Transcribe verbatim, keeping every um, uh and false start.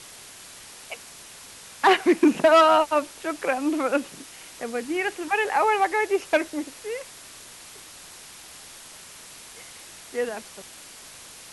بالظبط، شكرا. بس يبقى دي راس البر الاول، بعد كده دي شرم الشيخ كده.